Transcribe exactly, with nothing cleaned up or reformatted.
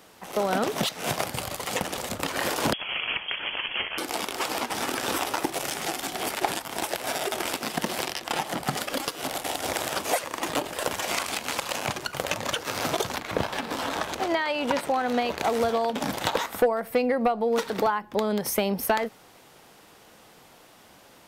alone. And now you just want to make a little four finger bubble with the black balloon the same size.